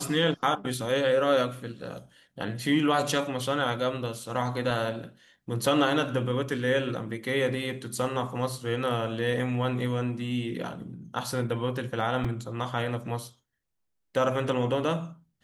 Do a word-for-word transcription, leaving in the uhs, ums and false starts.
تصنيع الحربي صحيح، ايه رأيك في ال... يعني في الواحد شاف مصانع جامدة الصراحة كده. بنصنع هنا الدبابات اللي هي الأمريكية دي بتتصنع في مصر هنا، اللي هي ام واحد اي واحد دي، يعني من أحسن الدبابات اللي في العالم بنصنعها هنا في مصر. تعرف انت الموضوع ده؟